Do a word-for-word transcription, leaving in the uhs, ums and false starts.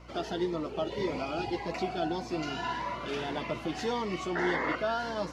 Está saliendo en los partidos, la verdad que estas chicas lo hacen eh, a la perfección, son muy aplicadas.